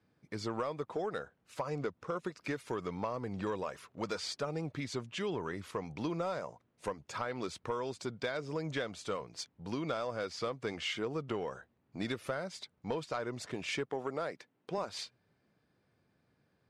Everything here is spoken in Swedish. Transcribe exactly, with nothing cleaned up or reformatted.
is around the corner. Find the perfect gift for the mom in your life with a stunning piece of jewelry from Blue Nile. From timeless pearls to dazzling gemstones, Blue Nile has something she'll adore. Need it fast? Most items can ship overnight. Plus,